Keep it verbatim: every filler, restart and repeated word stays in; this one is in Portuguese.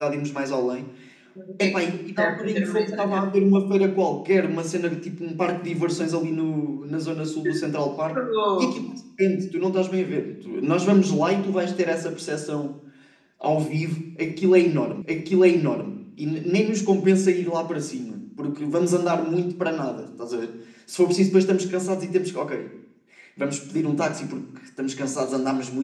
de irmos mais além. Epá, e estava estava a ver uma feira qualquer, uma cena tipo um parque de diversões ali no, na zona sul do Central Park, e aquilo depende, tu não estás bem a ver. Tu, nós vamos lá e tu vais ter essa percepção ao vivo, aquilo é enorme, aquilo é enorme. E nem nos compensa ir lá para cima, porque vamos andar muito para nada, estás a ver? Se for preciso, depois estamos cansados e temos que, ok, vamos pedir um táxi porque estamos cansados, andámos muito